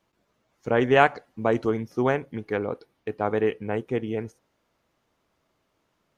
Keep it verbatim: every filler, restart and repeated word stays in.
Fraideak bahitu egin zuen Mikelot, eta bere nahikerien zaguzkia.